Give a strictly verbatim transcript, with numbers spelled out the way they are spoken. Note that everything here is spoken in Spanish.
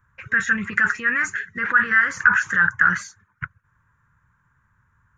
personificaciones de cualidades abstractas.